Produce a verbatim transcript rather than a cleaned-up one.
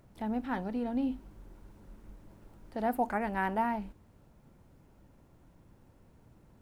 การไม่ผ่านก็ดีแล้วนี่จะได้โฟกัสกับงานได้